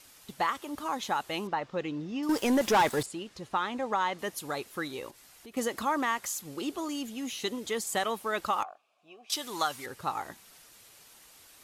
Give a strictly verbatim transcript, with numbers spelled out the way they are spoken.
back in car shopping by putting you in the driver's seat to find a ride that's right for you. Because at CarMax, we believe you shouldn't just settle for a car. You should love your car.